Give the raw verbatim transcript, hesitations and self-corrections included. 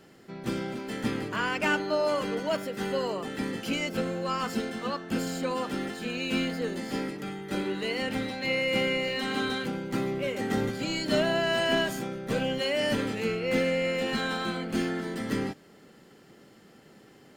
I got more, but what's it for? The kids are washing up the shore. Jesus, let him in. Yeah, Jesus, let him in.